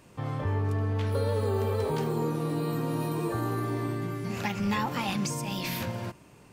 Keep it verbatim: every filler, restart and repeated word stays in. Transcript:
But now I am safe.